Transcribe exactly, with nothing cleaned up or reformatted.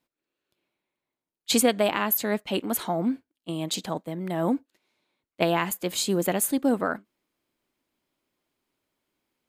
She said they asked her if Peyton was home, and she told them no. They asked if she was at a sleepover.